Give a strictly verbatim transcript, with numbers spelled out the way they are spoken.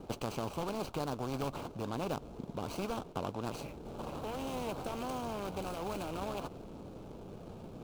estos son jóvenes que han acudido de manera masiva a vacunarse. Hoy estamos de enhorabuena, ¿no?